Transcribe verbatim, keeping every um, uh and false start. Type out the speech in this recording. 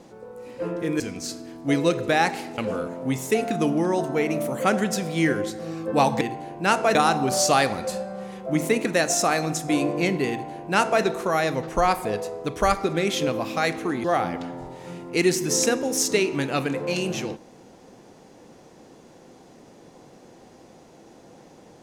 In this instance, we look back, we think of the world waiting for hundreds of years while God, not by God, was silent. We think of that silence being ended not by the cry of a prophet, the proclamation of a high priest scribe. It is the simple statement of an angel.